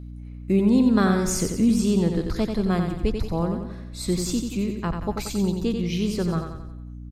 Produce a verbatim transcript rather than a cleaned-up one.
Une immense usine de traitement du pétrole se situe à proximité du gisement.